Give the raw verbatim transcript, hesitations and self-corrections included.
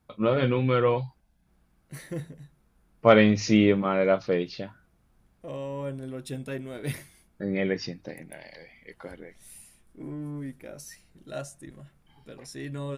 Nueve números por encima de la fecha. Oh, en el ochenta y nueve. En el ochenta y nueve, es correcto. Uy, casi. Lástima. Pero sí, no,